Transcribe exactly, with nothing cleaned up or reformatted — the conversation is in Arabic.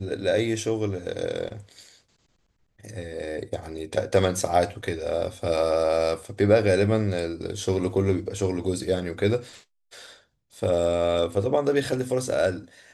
لأي شغل آه، آه، يعني تمن ساعات وكده. ف... فبيبقى غالبا الشغل كله بيبقى شغل جزء يعني وكده. ف... فطبعا ده بيخلي فرص أقل.